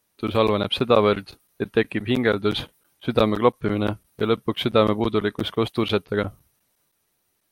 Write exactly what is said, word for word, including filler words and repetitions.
toimetus halveneb sedavõrd, et tekib hingeldus, südame kloppimine ja lõpuks südamepuudulikkus koos tursetega.